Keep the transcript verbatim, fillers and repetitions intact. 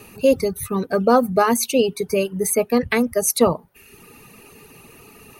Located from above Bar Street to take the second anchor store.